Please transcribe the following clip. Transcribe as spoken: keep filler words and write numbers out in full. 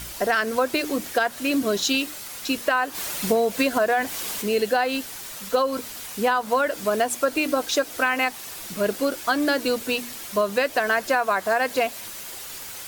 रानवटी उदकांतली म्हशी, चिताल, भोंवपी हरण, नीलगाई, गौर ह्या व्हड वनस्पती भक्षक प्राण्यांक भरपूर अन्न दिवपी भव्य तणाच्या वाठाराचें